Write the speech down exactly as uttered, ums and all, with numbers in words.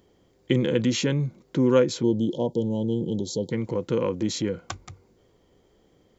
in addition two rides will be up and running in the second quarter of this year